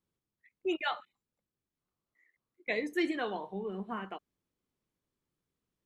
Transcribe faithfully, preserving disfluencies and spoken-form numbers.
硬要感觉最近的网红文化导